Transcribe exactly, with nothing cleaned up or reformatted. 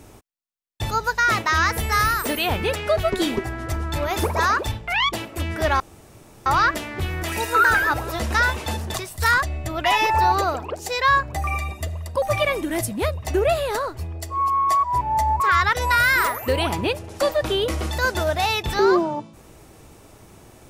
꼬부가 나왔어. 노래하는 꼬부기. 뭐했어? 부끄러워? 꼬부가 밥 줄까? 있어? 노래해줘. 싫어? 꼬부기랑 놀아주면 노래해요. 잘한다. 노래하는 꼬부기. 또 노래해줘.